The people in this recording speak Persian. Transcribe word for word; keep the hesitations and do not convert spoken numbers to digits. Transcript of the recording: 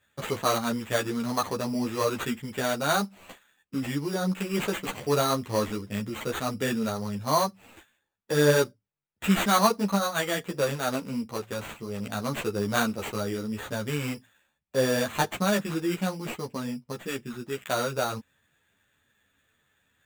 رو فراهم میکردیم اینها، من خودم موضوعا رو چک میکردم، اینجوری بودم که این سش خودم تازه بود، یعنی دوست داشتم بدونم و اینها. پیشنهاد میکنم اگر که دارین الان این پادکست رو، یعنی الان صدای من و سریا رو میشنوین، حتما اپیزود یک هم گوش بکنین. ما توی اپیزود یک قرار در